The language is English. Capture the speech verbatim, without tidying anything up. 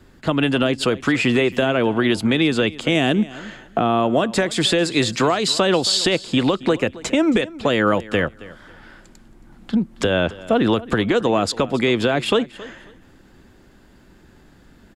coming in tonight, so I appreciate that. I will read as many as I can. Uh, one texter says, is Draisaitl sick? He looked like a Timbit player out there. Didn't, uh, thought he looked pretty good the last couple games, actually.